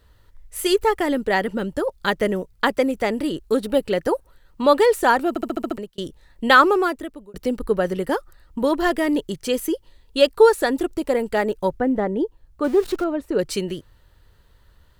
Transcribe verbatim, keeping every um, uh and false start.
శీతాకాలం ప్రారంభంతో, అతను అతని తండ్రి ఉజ్బెక్లతో మొఘల్ సార్వభౌమాధికారానికి నామమాత్రపు గుర్తింపుకు బదులుగా భూభాగాన్ని ఇచ్చేసి, ఎక్కువ సంతృప్తికరం కాని ఒప్పందాన్ని కుదుర్చుకోవలసి వచ్చింది.